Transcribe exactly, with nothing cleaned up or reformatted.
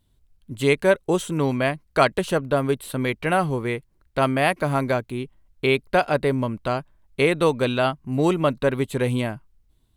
ਜੇਕਰ ਉਸ ਨੂੰ ਮੈਂ ਘੱਟ ਸ਼ਬਦਾਂ ਵਿੱਚ ਸਮੇਟਣਾ ਹੋਵੇ ਤਾਂ ਮੈਂ ਕਹਾਂਗਾ ਕਿ ਏਕਤਾ ਅਤੇ ਮਮਤਾ ਇਹ ਦੋ ਗੱਲਾਂ ਮੂਲ ਮੰਤਰ ਵਿੱਚ ਰਹੀਆਂ।